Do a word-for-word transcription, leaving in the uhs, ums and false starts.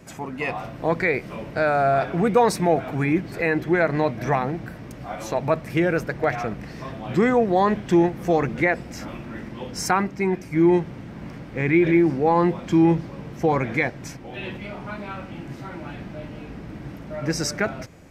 Forget. Okay, uh, we don't smoke weed and we are not drunk. So, but here is the question: do you want to forget something you really want to forget? This is cut.